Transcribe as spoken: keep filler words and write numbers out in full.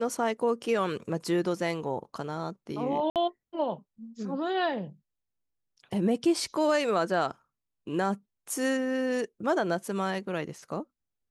の最高気温、まあ、じゅうどぜん後かなっていう。おー、うん。寒い。え、メキシコは今じゃあ、夏、まだ夏前ぐらいですか？